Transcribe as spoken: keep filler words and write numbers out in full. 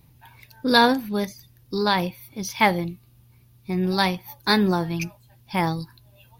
Love with life is heaven, and life unloving, hell.